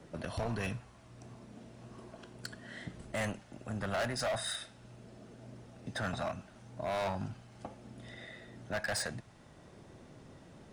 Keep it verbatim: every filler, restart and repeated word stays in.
the whole day. And when the light is off, it turns on. Um, like I said,